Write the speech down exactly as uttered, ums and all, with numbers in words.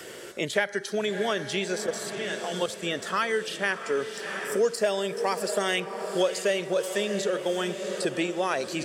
In chapter twenty-one, Jesus has spent almost the entire chapter foretelling, prophesying, what, saying what things are going to be like. He's